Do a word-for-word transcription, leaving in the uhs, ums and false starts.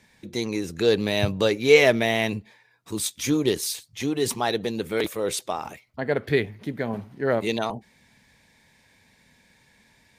Everything is good, man. But yeah, man, who's Judas? Judas might have been the very first spy. I got to pee. Keep going. You're up. You know?